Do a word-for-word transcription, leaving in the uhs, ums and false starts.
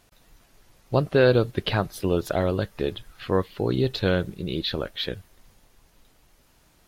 One-third of the councillors are elected for a four-year term in each election.